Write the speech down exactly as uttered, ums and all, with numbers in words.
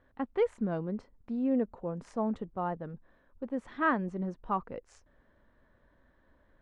At this moment the unicorn sauntered by them, with his hands in his pockets.